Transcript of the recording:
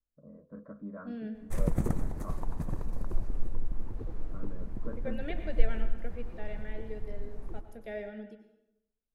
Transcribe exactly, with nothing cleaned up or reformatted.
eh, per capire anche mm. chi è come fa. Allora, secondo me potevano approfittare meglio del fatto che avevano di